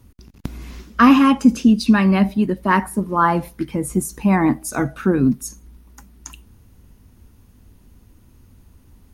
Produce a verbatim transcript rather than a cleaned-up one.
I had to teach my nephew the facts of life because his parents are prudes.